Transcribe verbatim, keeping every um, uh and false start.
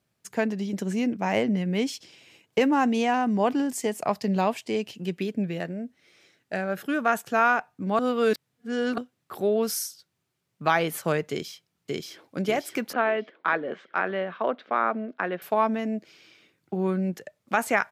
Das könnte dich interessieren, weil nämlich immer mehr Models jetzt auf den Laufsteg gebeten werden. Äh, früher war es klar, Model groß, weißhäutig. Und jetzt gibt es halt alles. Alle Hautfarben, alle Formen. Und was ja